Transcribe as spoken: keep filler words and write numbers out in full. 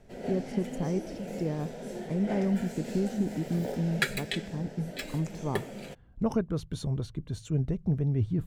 der zur Zeit der Einweihung dieser Kirche eben im Vatikan im Amt war. Noch etwas Besonderes gibt es zu entdecken, wenn wir hier